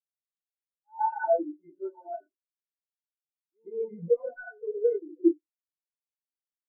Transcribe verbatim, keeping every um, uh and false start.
have eternal life. You don't have to wait